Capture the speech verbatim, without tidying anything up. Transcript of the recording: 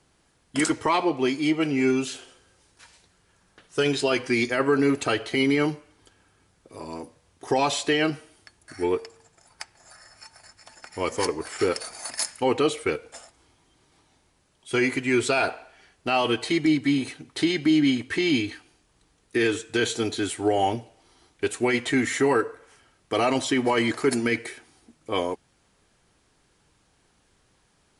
You could probably even use things like the Evernew titanium uh, cross stand. Will it? Oh, I thought it would fit. Oh, it does fit. So you could use that. Now the T B B P is distance is wrong. It's way too short, but I don't see why you couldn't make uh,